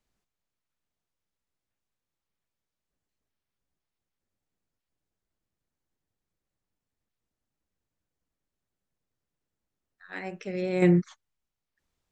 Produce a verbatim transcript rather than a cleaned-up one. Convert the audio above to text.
Ay, qué bien.